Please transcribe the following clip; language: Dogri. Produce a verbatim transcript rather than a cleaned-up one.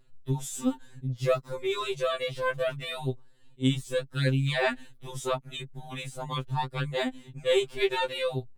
तुस जख्मी होई जाने शा डरदे ओ, इस करियै तुस अपनी पूरी समर्था कन्नै नेईं खेढा दे ओ।